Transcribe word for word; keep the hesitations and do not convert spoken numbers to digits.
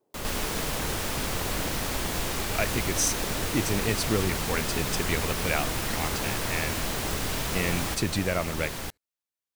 I think it's it's an, it's really important to, to be able to put out content and and to do that on the reg.